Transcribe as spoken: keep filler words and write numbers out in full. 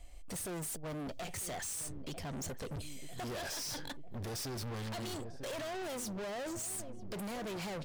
This is when excess becomes a thing. Yes. This is when... I mean, it always was, but now they have